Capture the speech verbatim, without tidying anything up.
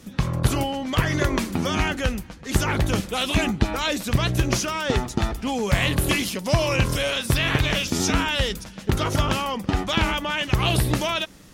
Zu meinem Wagen. Ich sagte, da drin, da ist Wattenscheid. Du hältst dich wohl für sehr gescheit. Im Kofferraum war mein Außenborder.